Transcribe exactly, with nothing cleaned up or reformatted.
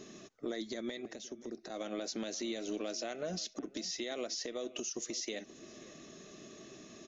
L'aïllament que suportaven les masies olesanes propicià la seva autosuficiència.